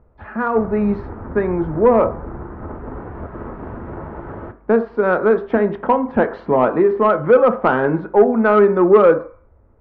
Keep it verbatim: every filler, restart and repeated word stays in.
how these things work. Let's, uh, let's change context slightly. It's like Villa fans all knowing the words,